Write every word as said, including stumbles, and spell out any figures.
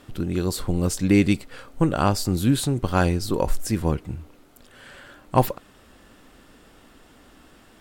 und ihres Hungers ledig und aßen süßen Brei, so oft sie wollten. Auf